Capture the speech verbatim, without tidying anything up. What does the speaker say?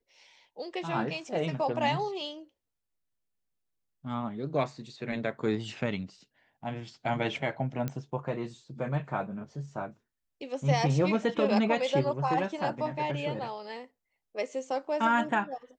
Um Ah, eu cachorro-quente que sei, você mas pelo compra é um menos. rim. Ah, eu gosto de experimentar coisas diferentes. Ao invés ao invés de ficar comprando essas porcarias de supermercado, né? Você sabe. E você Enfim, acha eu que vou ser tipo, todo a comida negativo, no você já parque não é sabe, né, pra porcaria, cachoeira. não, né? Vai ser só coisa Ah, tá. gordurosa.